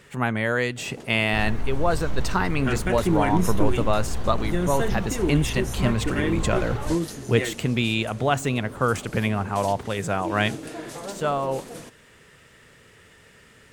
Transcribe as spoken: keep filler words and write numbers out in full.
for my marriage, and it wasn't, the timing just was wrong for both of us, but we both had this instant chemistry with each other, which can be a blessing and a curse depending on how it all plays out, right? So